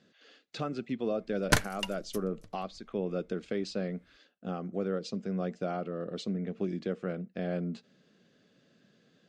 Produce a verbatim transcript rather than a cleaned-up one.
tons of people out there that have that sort of obstacle that they're facing, um, whether it's something like that or, or something completely different. And